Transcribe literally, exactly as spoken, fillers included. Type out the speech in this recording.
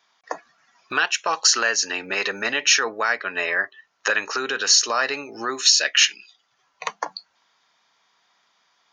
Matchbox Lesney made a miniature Wagonaire that included a sliding roof section.